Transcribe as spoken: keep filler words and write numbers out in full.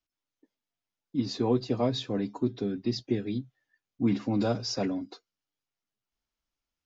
Il se retira sur les côtes d'Hespérie où il fonda Salente.